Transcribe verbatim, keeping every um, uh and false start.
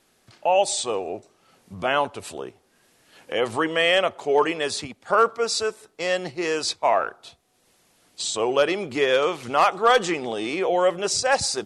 also bountifully. Every man according as he purposeth in his heart. So let him give, not grudgingly or of necessity,